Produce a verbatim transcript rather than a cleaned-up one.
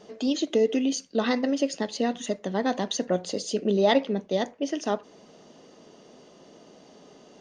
Aktiivse töötüli lahendamiseks näeb seadus ette väga täpse protsessi, mille järgimata jätmisel saab